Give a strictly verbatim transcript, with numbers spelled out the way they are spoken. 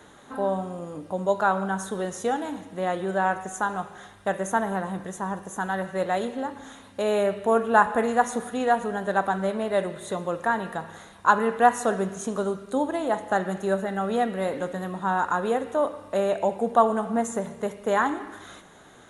Con, convoca unas subvenciones de ayuda a artesanos y artesanas y a las empresas artesanales de la isla eh, por las pérdidas sufridas durante la pandemia y la erupción volcánica. Abre el plazo el veinticinco de octubre y hasta el veintidós de noviembre lo tendremos a, abierto. Eh, ocupa unos meses de este año.